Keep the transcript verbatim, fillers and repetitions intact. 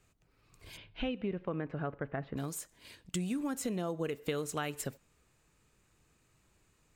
Hey, beautiful mental health professionals. Do you want to know what it feels like to